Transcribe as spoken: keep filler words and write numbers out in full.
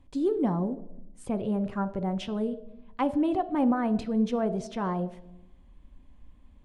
"Do you know," said Anne confidentially, "I've made up my mind to enjoy this drive."